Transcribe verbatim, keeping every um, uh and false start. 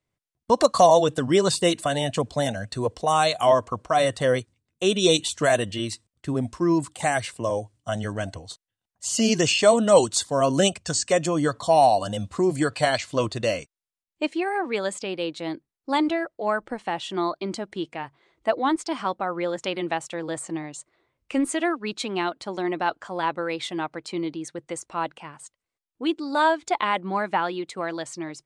Book a call with the Real Estate Financial Planner to apply our proprietary eighty-eight strategies to improve cash flow on your rentals. See the show notes for a link to schedule your call and improve your cash flow today. If you're a real estate agent, lender, or professional in Topeka that wants to help our real estate investor listeners, consider reaching out to learn about collaboration opportunities with this podcast. We'd love to add more value to our listeners